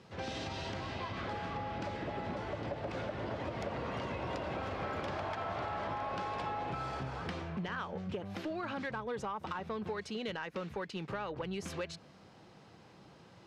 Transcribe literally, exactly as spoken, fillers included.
Now, get four hundred dollars off iPhone fourteen and iPhone fourteen Pro when you switch